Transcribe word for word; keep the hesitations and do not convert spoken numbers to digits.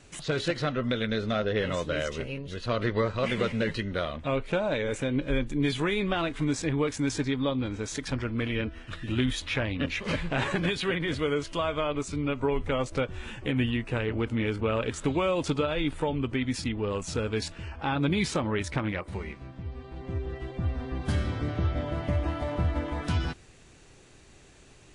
So six hundred million is neither here nor there. It's hardly, hardly worth noting down. Okay. Uh, Nisreen Malik, from the, who works in the City of London, says six hundred million loose change. uh, Nisreen is with us. Clive Anderson, a broadcaster in the U K, with me as well. It's The World Today from the B B C World Service, and the news summary is coming up for you.